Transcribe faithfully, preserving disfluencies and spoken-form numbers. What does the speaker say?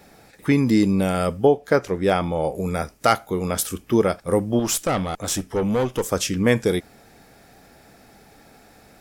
Quindi in bocca troviamo un attacco e una struttura robusta, ma si può molto facilmente